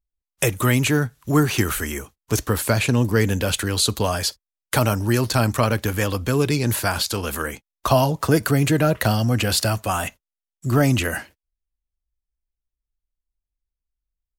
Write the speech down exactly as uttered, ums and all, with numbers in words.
At Grainger, we're here for you with professional-grade industrial supplies. Count on real-time product availability and fast delivery. Call, click Grainger dot com, or just stop by. Grainger.